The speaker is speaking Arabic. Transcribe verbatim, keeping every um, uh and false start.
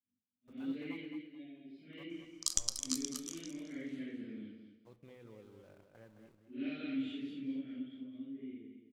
هوت ميل والحاجات دي. لا لا مش اسم موقع، ندخل عندي